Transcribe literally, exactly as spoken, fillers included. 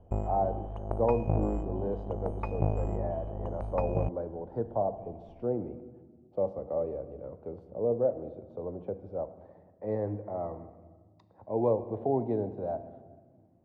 I'd gone through the list of episodes that he had, and I saw one labeled hip hop and streaming. So I was like, oh yeah, you know, because I love rap music, so let me check this out. And, um, oh well, before we get into that,